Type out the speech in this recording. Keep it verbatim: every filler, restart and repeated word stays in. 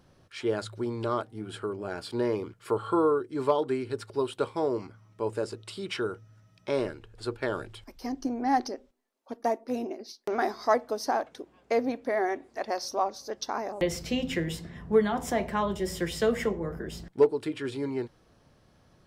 She asked we not use her last name. For her, Uvalde hits close to home, both as a teacher and as a parent. I can't imagine what that pain is. My heart goes out to every parent that has lost a child. As teachers, we're not psychologists or social workers. Local Teachers Union